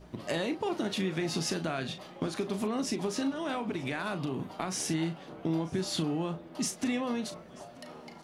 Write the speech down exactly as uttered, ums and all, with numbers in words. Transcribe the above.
É importante viver em sociedade, mas o que eu tô falando assim, você não é obrigado a ser uma pessoa extremamente